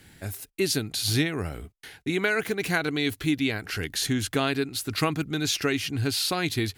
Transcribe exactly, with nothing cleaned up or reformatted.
isn't zero. The American Academy of Pediatrics, whose guidance the Trump administration has cited,